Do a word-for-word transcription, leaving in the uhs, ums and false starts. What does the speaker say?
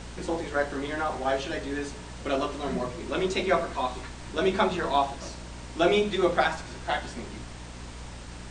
consulting is right for me or not. Why should I do this? But I'd love to learn more from you. Let me take you out for coffee. Let me come to your office. Let me do a practice, practice with you.